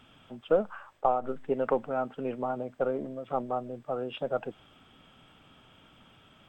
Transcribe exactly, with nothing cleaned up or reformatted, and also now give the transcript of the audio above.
हुन्छ बहादुर තියෙන රූපයන්ත්‍ර නිර්මාණය කර ඉන්න සම්බන්ධයෙන් පරිශන කටයුතු